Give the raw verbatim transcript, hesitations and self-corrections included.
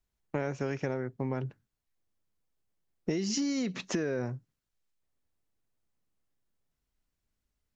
Ouais, c'est vrai qu'elle avait pas mal. Égypte!